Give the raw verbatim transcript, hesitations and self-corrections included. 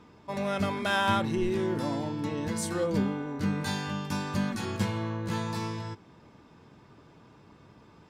when I'm out here on this road.